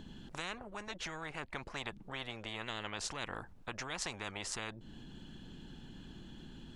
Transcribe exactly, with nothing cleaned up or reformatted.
Then, when the jury had completed reading the anonymous letter, addressing them he said,